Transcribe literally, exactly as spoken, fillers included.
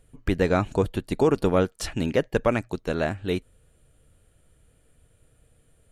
gruppidega kohtuti korduvalt ning ettepanekutele leiti